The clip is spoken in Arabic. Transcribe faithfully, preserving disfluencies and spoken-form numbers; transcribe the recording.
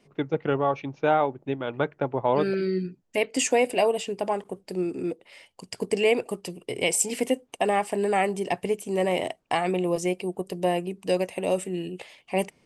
كنت بتذاكر اربعة وعشرين ساعة وبتنام على المكتب وحوارات دي. امم تعبت شويه في الاول عشان طبعا كنت م... كنت كنت اللي كنت يعني السنين اللي فاتت انا عارفه ان انا عندي الابيليتي ان انا اعمل واذاكر، وكنت بجيب درجات حلوه قوي في الحاجات